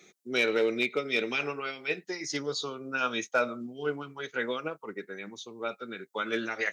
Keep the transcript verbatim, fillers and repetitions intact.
me reuní con mi hermano nuevamente, hicimos una amistad muy, muy, muy fregona, porque teníamos un rato en el cual él había